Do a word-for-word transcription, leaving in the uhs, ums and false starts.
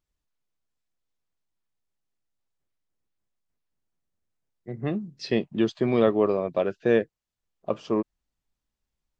Ujú. Sí, yo estoy muy de acuerdo, me parece absolutamente